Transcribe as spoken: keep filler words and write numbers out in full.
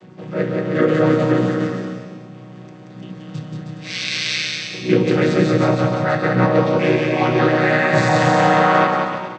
Your choices about the cracker not only on your head.